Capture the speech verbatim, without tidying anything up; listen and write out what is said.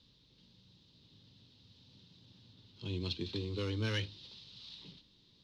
Oh, you must be feeling very merry.